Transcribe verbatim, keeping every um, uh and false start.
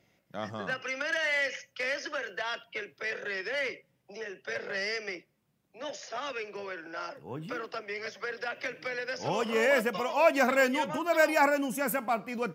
Ajá. La primera es que es verdad que el P R D ni el P R M no saben gobernar. Oye. Pero también es verdad que el P L D... Se oye, ese, pero, oye, renu tú deberías renunciar a ese partido.